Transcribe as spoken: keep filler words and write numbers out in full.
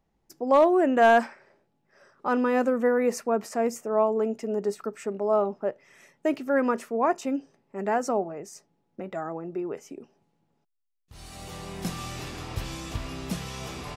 below, and uh, on my other various websites. They're all linked in the description below. But thank you very much for watching, and as always, may Darwin be with you.